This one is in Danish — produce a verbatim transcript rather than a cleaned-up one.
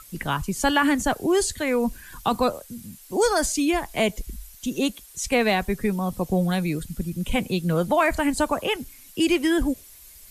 gratis. Så lader han sig udskrive og gå ud og siger, at de ikke skal være bekymrede for coronavirusen, fordi den kan ikke noget. Hvorefter han så går ind i Det Hvide Hus